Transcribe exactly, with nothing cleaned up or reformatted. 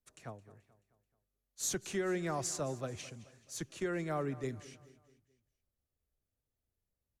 of Calvary. Securing our salvation, securing our redemption.